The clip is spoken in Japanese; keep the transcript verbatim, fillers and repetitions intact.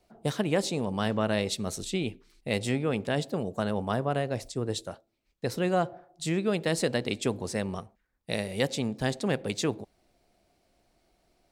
やはり家賃は前払いしますし、えー、従業員に対してもお金を前払いが必要でした。でそれが従業員に対してはだいたいいちおくごせんまん、えー、家賃に対してもやっぱりいちおく